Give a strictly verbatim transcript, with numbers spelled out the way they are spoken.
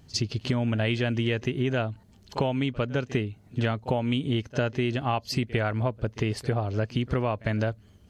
ਸੀ ਕਿ ਕਿਉਂ ਮਨਾਈ ਜਾਂਦੀ ਹੈ ਅਤੇ ਇਹਦਾ ਕੌਮੀ ਪੱਧਰ 'ਤੇ ਜਾਂ ਕੌਮੀ ਏਕਤਾ 'ਤੇ ਜਾਂ ਆਪਸੀ ਪਿਆਰ ਮੁਹੱਬਤ 'ਤੇ ਇਸ ਤਿਉਹਾਰ ਦਾ ਕੀ ਪ੍ਰਭਾਵ ਪੈਂਦਾ।